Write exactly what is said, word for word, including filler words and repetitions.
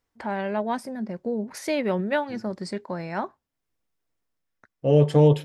달라고 하시면 되고, 혹시 몇 명이서 드실 거예요? 어, 저